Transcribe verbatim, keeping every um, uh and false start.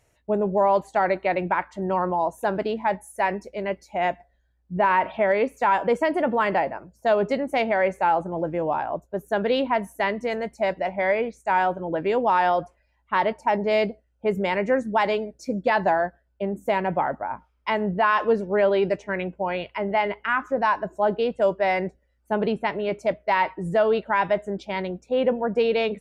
when the world started getting back to normal, somebody had sent in a tip that Harry Styles, they sent in a blind item. So it didn't say Harry Styles and Olivia Wilde, but somebody had sent in the tip that Harry Styles and Olivia Wilde had attended his manager's wedding together in Santa Barbara. And that was really the turning point. And then after that, the floodgates opened. Somebody sent me a tip that Zoe Kravitz and Channing Tatum were dating.